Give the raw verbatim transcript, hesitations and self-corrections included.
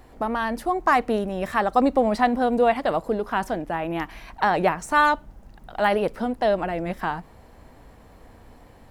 ประมาณช่วงปลายปีนี้ค่ะแล้วก็มีโปรโมชั่นเพิ่มด้วยถ้าเกิดว่าคุณลูกค้าสนใจเนี่ย เอ่อ อยากทราบรายละเอียดเพิ่มเติมอะไรไหมคะ